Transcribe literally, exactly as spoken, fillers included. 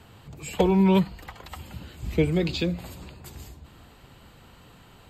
Bu sorunu çözmek için